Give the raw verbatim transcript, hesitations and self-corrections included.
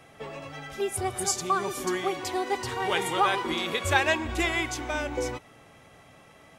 Please let us fight. Wait till the time when is will right. that be? It's an engagement.